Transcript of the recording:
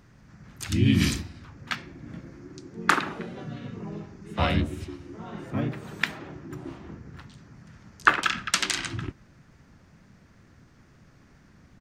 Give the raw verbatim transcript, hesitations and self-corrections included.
Five. Five.